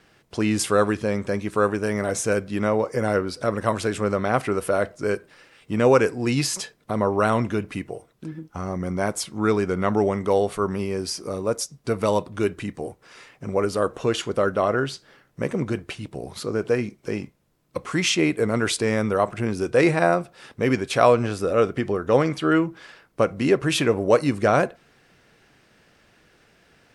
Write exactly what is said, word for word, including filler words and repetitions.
pleased for everything. Thank you for everything. And I said, you know, and I was having a conversation with him after the fact that, you know what, at least I'm around good people. Mm-hmm. Um, and that's really the number one goal for me is uh, let's develop good people. And what is our push with our daughters? Make them good people so that they, they appreciate and understand their opportunities that they have, maybe the challenges that other people are going through, but be appreciative of what you've got.